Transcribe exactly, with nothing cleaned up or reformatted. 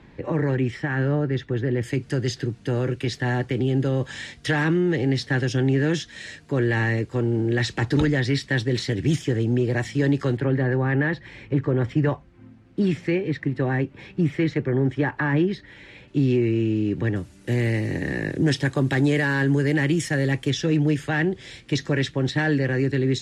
Horrorizado después del efecto destructor que está teniendo Trump en Estados Unidos con, la, con las patrullas estas del Servicio de Inmigración y Control de Aduanas, el conocido I C E, escrito I C E, se pronuncia I C E, y bueno, eh, nuestra compañera Almudena Ariza, de la que soy muy fan, que es corresponsal de Radio Televisión